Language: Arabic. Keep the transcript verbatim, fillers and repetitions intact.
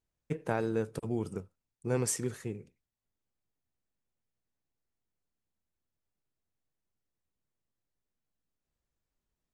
بتاع الطابور ده. الله يمسيه بالخير.